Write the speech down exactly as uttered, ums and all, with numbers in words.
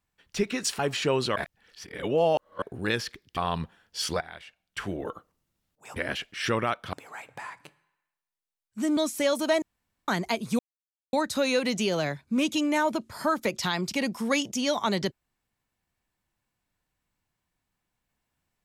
Tickets, five shows are at risk.com slash tour. We'll dash show dot com. Be right back. The most sales event on at your, your Toyota dealer, making now the perfect time to get a great deal on a